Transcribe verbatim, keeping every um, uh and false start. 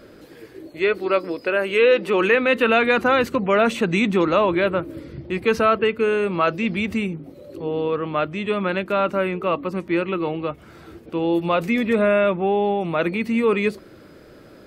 ये पूरा कबूतर है, ये झोले में चला गया था, इसको बड़ा शदीद झोला हो गया था। इसके साथ एक मादी भी थी और मादी जो है मैंने कहा था इनका आपस में पेयर लगाऊंगा, तो मादी जो है वो मर गई थी और ये